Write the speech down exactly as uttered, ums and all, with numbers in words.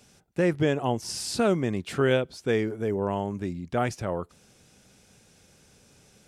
They've been on so many trips. They they were on the Dice Tower